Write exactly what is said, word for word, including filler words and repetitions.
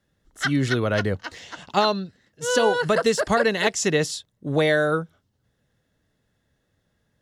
It's usually what I do. Um, so, but this part in Exodus where